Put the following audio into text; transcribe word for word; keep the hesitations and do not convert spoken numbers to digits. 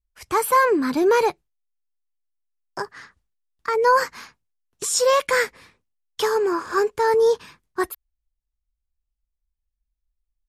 ふたさんまるまる。あ、あの、司令官、今日も本当におつ